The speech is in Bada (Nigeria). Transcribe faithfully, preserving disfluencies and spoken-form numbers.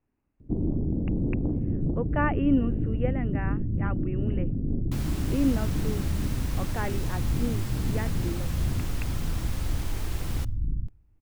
Oka inusu yelenga ya buimule. Inosu okali ati yatilo.